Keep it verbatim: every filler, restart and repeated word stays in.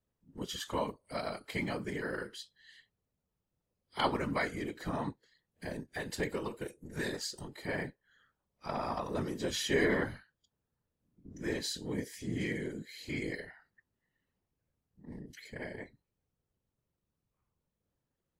which is called uh, King of the Herbs. I would invite you to come and, and take a look at this, okay? Uh, let me just share this with you here. Okay.